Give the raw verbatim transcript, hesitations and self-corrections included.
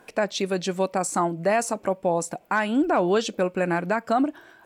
expectativa de votação dessa proposta ainda hoje pelo plenário da Câmara,